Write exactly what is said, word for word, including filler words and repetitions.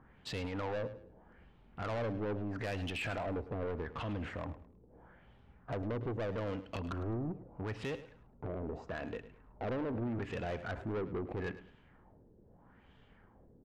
saying, you know what, I don't want to judge these guys and just try to understand where they're coming from. As much as I don't agree with it, I understand it. I don't agree with it. I, I feel like they could